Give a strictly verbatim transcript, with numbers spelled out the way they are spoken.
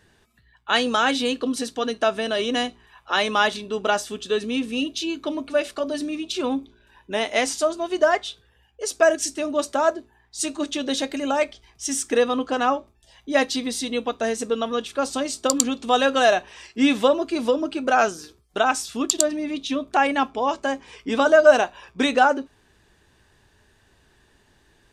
A imagem aí, como vocês podem estar vendo aí, né? A imagem do Brasfoot dois mil e vinte e como que vai ficar o dois mil e vinte e um, né? Essas são as novidades. Espero que vocês tenham gostado. Se curtiu, deixa aquele like, se inscreva no canal e ative o sininho para estar recebendo novas notificações. Tamo junto, valeu galera. E vamos que vamos que Bras... Brasfoot dois mil e vinte e um tá aí na porta. E valeu galera, obrigado.